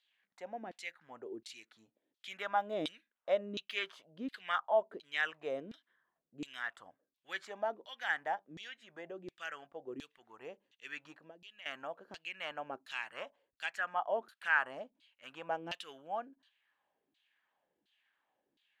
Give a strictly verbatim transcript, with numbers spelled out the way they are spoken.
Temo matek mondo otieki. Kinde mang'eny en nikech gik ma ok nyal geng' gi ng'ato. Weche mag oganda miyo ji bedo gi paro mopogore opogore e wi gik ma gineno kaka gineno makare kata ma ok kare e ngima ng'ato owuon.